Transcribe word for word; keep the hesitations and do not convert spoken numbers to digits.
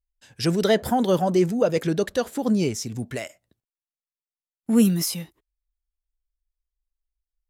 Je voudrais prendre rendez-vous avec le docteur Fournier, s'il vous plaît. Oui, monsieur.